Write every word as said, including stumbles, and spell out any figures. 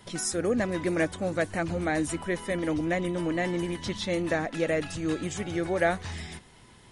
Kisoro namwe bwe muratwumva tankomanzi kuri F M mirongo umunani n'umunani n'ibice icenda ya radio ijwi riyobora